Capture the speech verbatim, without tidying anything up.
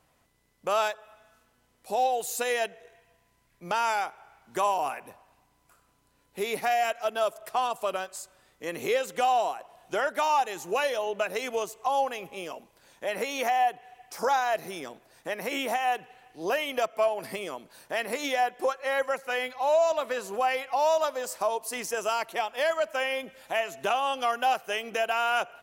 But Paul said, my God. He had enough confidence in his God. Their God is well, but he was owning him. And he had tried him. And he had leaned upon him. And he had put everything, all of his weight, all of his hopes. He says, I count everything as dung or nothing that I